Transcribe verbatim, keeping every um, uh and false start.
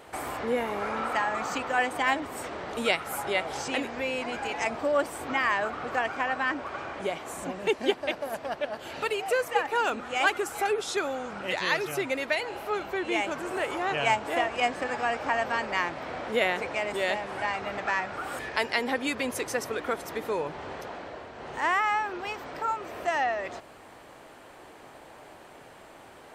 Yeah. So she got us out. Yes, yeah. She and really did. And of course now we've got a caravan. Yes. Yes. But it does become yes. like a social it outing, is, yeah. an event for, for people, yes. doesn't it? Yeah. Yeah. yeah. yeah. So, yeah, so they've got a caravan now. Yeah. To get us yeah. um, round and about. And, and have you been successful at Crufts before? Um, we've come third.